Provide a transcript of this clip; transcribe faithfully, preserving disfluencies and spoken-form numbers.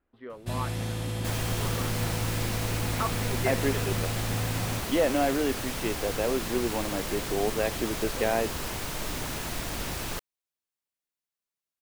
you a lot. I appreciate that. Yeah, no, I really appreciate that. That was really one of my big goals, actually, with this guy.